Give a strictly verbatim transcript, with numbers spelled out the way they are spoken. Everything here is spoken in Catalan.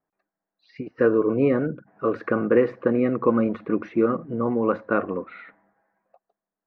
Si s'adormien, els cambrers tenien com a instrucció no molestar-los.